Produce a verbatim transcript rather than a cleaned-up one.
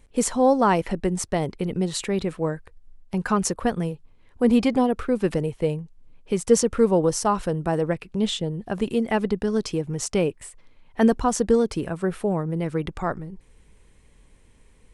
His whole life had been spent in administrative work, and consequently, when he did not approve of anything, his disapproval was softened by the recognition of the inevitability of mistakes and the possibility of reform in every department.